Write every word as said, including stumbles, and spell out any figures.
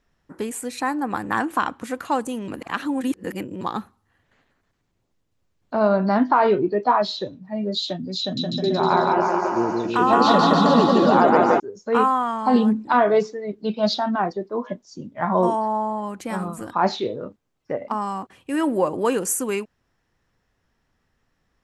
卑斯山的嘛，南法不是靠近我们俩汉武里的吗？呃，南法有一个大省，它那个省的省名就叫阿尔卑斯，它的省城这里就有阿尔卑斯，所以它离阿尔卑斯那那片山脉就都很近。然后哦，这样子，嗯，滑雪的，对。哦，因为我我有思维